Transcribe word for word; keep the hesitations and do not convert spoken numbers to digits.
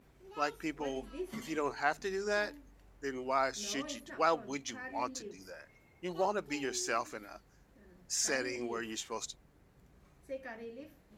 black people, if you don't have to do that, then why should you? Why would you want to do that? You want to be yourself in a setting where you're supposed to.